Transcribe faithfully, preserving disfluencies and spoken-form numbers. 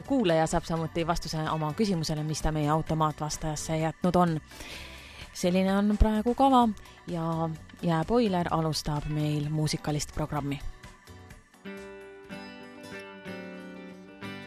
kuulaja saab samuti vastuse oma küsimusele, mis ta meie automaatvastajasse jätnud on. Selline on praegu kava ja Jääboiler alustab meil muusikalist programmi.